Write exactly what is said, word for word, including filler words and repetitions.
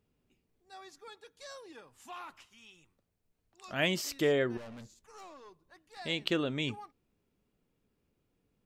Now he's going to kill you. Fuck him. Look, I ain't scared, Roman. He ain't killing me.